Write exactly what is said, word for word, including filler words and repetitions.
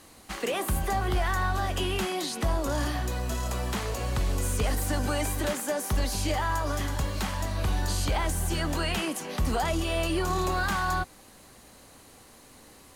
Представляла и ждала, сердце быстро застучало. Счастье быть твоею мамой.